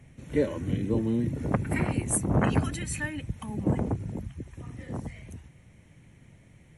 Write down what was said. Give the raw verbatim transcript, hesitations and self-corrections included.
Get on, move on, will you? Okay, you got to do it slowly. Oh my.